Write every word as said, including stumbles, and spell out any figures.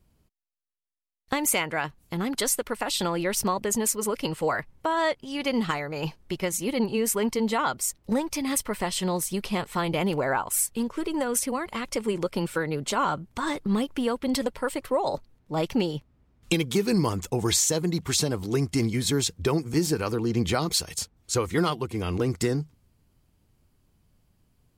I'm Sandra, and I'm just the professional your small business was looking for. But you didn't hire me because you didn't use LinkedIn Jobs. LinkedIn has professionals you can't find anywhere else, including those who aren't actively looking for a new job, but might be open to the perfect role, like me. In a given month, over seventy percent of LinkedIn users don't visit other leading job sites. So if you're not looking on LinkedIn...